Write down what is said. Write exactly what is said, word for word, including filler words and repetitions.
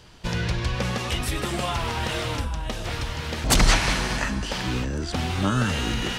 Into the wild. And here's my